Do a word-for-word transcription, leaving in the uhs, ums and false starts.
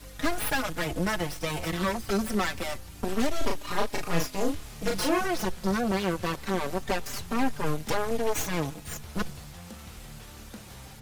Come celebrate Mother's Day at Whole Foods Market. Ready to pop the question? The jewelers at Blue Mail dot com have got sparkle down to a science.